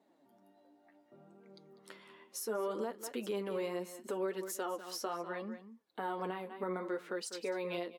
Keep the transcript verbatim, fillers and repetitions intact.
So let's begin with the word itself, sovereign. Uh, when I remember first hearing it,